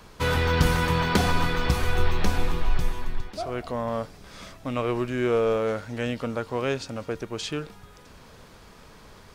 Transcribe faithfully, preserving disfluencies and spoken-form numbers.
C'est vrai qu'on on aurait voulu euh, gagner contre la Corée, ça n'a pas été possible.